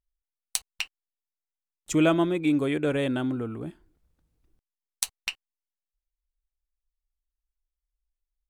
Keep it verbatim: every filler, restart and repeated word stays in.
Chula ma Migingo yudore e nam Lolwe.